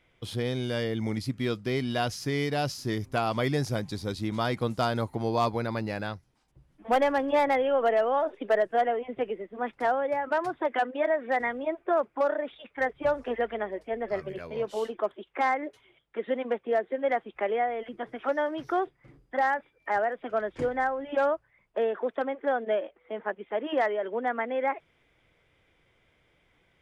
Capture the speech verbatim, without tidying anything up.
En la, el municipio de Las Heras está Maylén Sánchez allí. May, contanos cómo va, buena mañana. Buena mañana, Diego, para vos y para toda la audiencia que se suma a esta hora. Vamos a cambiar allanamiento por registración, que es lo que nos decían desde ah, el Ministerio vos. Público Fiscal, que es una investigación de la Fiscalía de Delitos Económicos, tras haberse conocido un audio eh, justamente donde se enfatizaría de alguna manera